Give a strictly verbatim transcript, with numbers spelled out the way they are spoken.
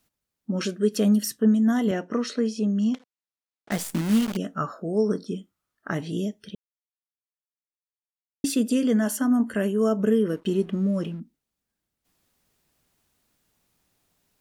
Может быть, они вспоминали о прошлой зиме, о снеге, о холоде, о ветре. Они сидели на самом краю обрыва перед морем.